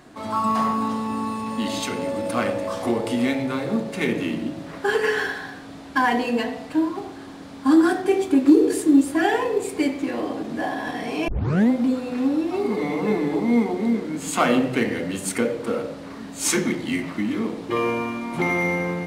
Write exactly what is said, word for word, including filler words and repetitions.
一緒に歌えてご機嫌だよ、テディ。あら、ありがとう。上がってきてギプスにサインしてちょうだい。サインペンが見つかったらすぐに行くよ。